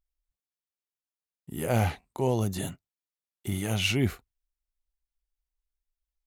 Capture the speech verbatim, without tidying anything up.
Я голоден, и я жив.